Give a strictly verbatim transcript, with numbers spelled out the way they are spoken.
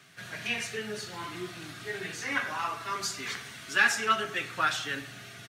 I can't spin this while I'm moving. Get an example how it comes to you. Because that's the other big question.